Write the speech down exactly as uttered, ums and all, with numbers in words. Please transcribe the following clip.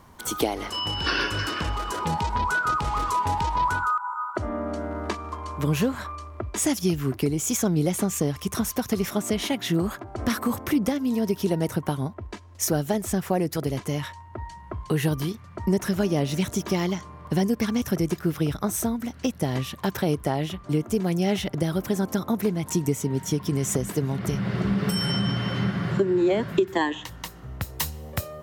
Tikal. Bonjour. Saviez-vous que les six cent mille ascenseurs qui transportent les Français chaque jour parcourent plus d'un million de kilomètres par an, soit vingt-cinq fois le tour de la Terre? Aujourd'hui, notre voyage vertical va nous permettre de découvrir ensemble, étage après étage, le témoignage d'un représentant emblématique de ces métiers qui ne cessent de monter. Premier étage.